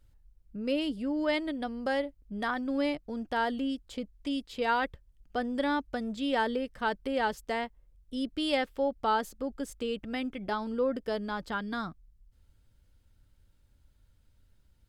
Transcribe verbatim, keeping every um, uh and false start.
में UAN number नानुए उनताली छित्ती छेआठ पंदरां पं'जी आह्‌ले खाते आस्तै ईपीऐफ्फओ पासबुक स्टेटमैंट डाउनलोड करना चाह्न्नां।